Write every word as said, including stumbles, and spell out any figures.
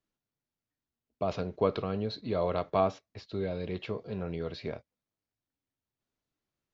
Pasan cuatro años y ahora Paz estudia Derecho en la universidad.